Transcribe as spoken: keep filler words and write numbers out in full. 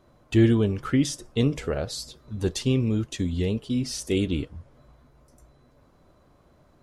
Due to increased interest, the team moved to Yankee Stadium.